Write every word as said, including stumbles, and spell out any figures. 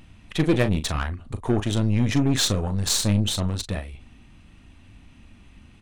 If at any time the court is unusually slow on this same summer's day,